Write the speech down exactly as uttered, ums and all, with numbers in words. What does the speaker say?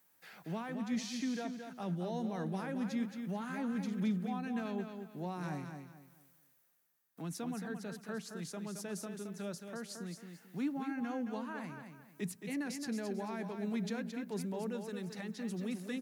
Why would you shoot up a Walmart? Why would you, why would you, we want to know why. When someone hurts us personally, someone says something to us personally, we want to know why. It's in us to know why, but when we judge people's motives and intentions, when we think